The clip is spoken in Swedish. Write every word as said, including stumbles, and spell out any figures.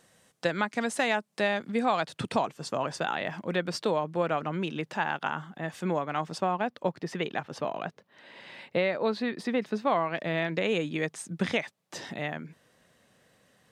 Man kan väl säga att vi har ett totalförsvar i Sverige och det består både av de militära förmågorna av försvaret och det civila försvaret. Och civilt försvar, det är ju ett brett